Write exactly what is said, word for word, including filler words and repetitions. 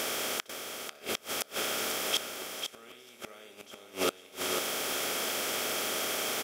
three grains only.